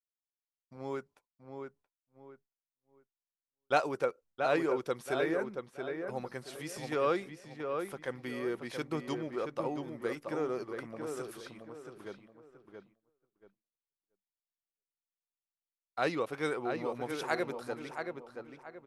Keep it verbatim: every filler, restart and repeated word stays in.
موت، موت، موت، موت. لأ وت أيوه وتمثيليًا وتمثيليًا هو ما كانش في سي جي اي فكان بي بيشدوا هدومه وبيقطعوه من بعيد كده، كان ممثل فشيخ بجد. ايوه فاكر، ومفيش حاجه بتخليك حاجه بتخليك